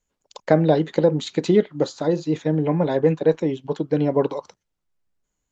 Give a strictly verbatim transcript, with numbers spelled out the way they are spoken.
كام لعيب كده مش كتير، بس عايز ايه فاهم اللي هم لاعبين ثلاثة يظبطوا الدنيا برضو اكتر.